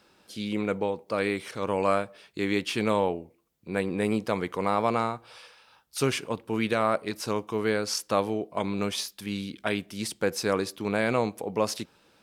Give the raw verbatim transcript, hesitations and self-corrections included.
tím, nebo ta jejich role je většinou, ne, není tam vykonávaná, což odpovídá i celkově stavu a množství í té specialistů, nejenom v oblasti